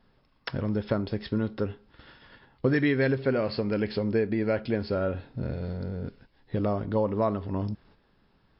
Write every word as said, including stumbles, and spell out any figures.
eller om det är fem sex minuter. Och det blir väldigt förlösande liksom. Det blir verkligen så här eh, hela Galevallen får någon